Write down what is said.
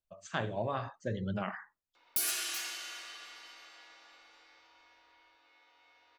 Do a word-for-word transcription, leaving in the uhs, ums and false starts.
菜肴吗？在你们那儿？